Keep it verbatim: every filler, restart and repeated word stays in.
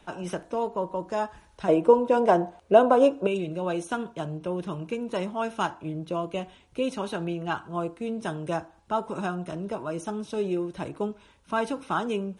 二十多個國家提供將近兩百億美元嘅衛生、人道同經濟開發援助嘅基礎上面額外捐贈嘅，包括向緊急衛生需要提供快速反應